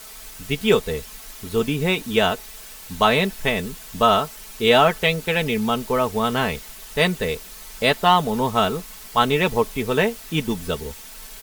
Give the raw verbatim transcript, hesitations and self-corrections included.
দ্বিতীয়তে, যদিহে ইয়াক বায়েণ্ট ফেন বা এয়াৰ টেংকেৰে নিৰ্মাণ কৰা হোৱা নাই, তেন্তে এটা মনোহাল পানীৰে ভৰ্তি হ'লে ই ডুব যাব।